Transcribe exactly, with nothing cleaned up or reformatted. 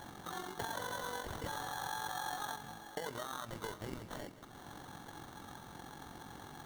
Olá, amigo ouvinte.